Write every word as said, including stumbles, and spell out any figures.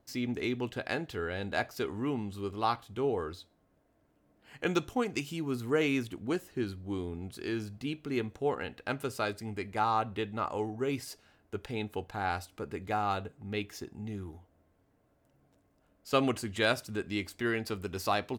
seemed able to enter and exit rooms with locked doors. And the point that he was raised with his wounds is deeply important, emphasizing that God did not erase the painful past, but that God makes it new. Some would suggest that the experience of the disciples